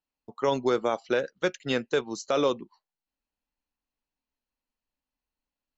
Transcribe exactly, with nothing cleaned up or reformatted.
okrągłe wafle wetknięte w usta lodów.